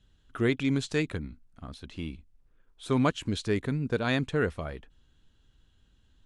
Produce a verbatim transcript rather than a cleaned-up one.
"Greatly mistaken," answered he, "so much mistaken that I am terrified."